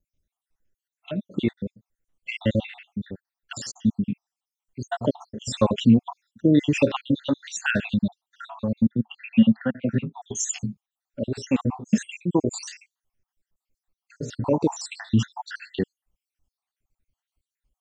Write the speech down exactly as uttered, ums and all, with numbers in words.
tranquilo. É, assim, está com a pessoa que não pode já está com a mensagem, né? Então, entra naquele impulso. Mas assim, não existe impulso. Assim, qual que é o significado de